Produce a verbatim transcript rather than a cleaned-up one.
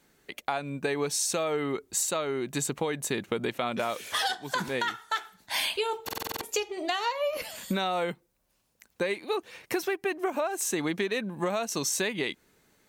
and they were so, so disappointed when they found out it wasn't me. Your didn't know? No. They, well, because we've been rehearsing, we've been in rehearsal singing.